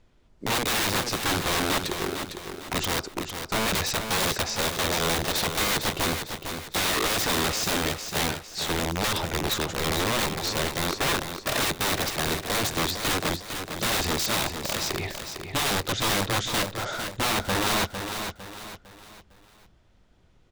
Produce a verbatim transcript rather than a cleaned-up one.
Minkälaiset se tuntuu nyt, kun sä oot uudessa paikassa ja tavallaan tuossa pääsikin esille sen, että sun mahdollisuus oli olemassa, eikä ei pelkästään nyt päästyisit täysin saatteisiin. Joo, tosiaan tuossa jalkalla